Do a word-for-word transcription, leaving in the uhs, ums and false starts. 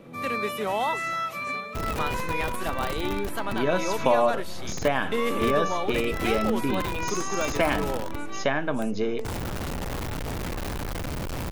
ってるんですよ。街の奴らは英雄様なんて呼び上がるし、ええどもは俺に剣を教わりに来るくらいですよ。Sand म्हणजे